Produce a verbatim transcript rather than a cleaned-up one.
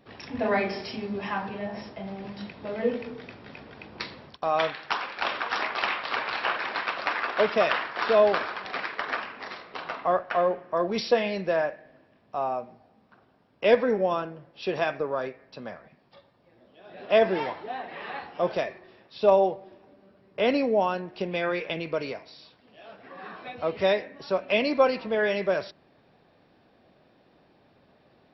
The right to happiness and liberty. Uh, okay, so are, are, are we saying that um, everyone should have the right to marry? Everyone. Okay, so anyone can marry anybody else. Okay, so anybody can marry anybody else.